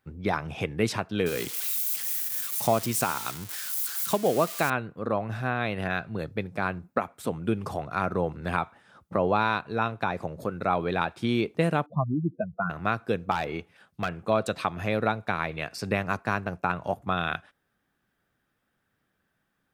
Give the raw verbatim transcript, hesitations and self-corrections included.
อย่างเห็นได้ชัดเลยข้อที่สามเขาบอกว่าการร้องไห้นะฮะเหมือนเป็นการปรับสมดุลของอารมณ์นะครับเพราะว่าร่างกายของคนเราเวลาที่ได้รับความรู้สึกต่างๆมากเกินไปมันก็จะทำให้ร่างกายเนี่ยแสดงอาการต่างๆออกมา